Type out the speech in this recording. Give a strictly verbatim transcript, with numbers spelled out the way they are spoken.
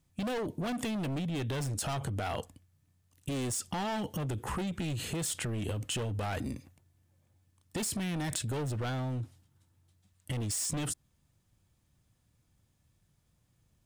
You know, one thing the media doesn't talk about is all of the creepy history of Joe Biden. This man actually goes around and he sniffs